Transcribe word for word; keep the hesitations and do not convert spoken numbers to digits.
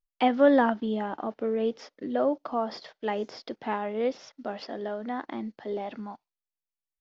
Evolavia operates low-cost flights to Paris, Barcelona and Palermo.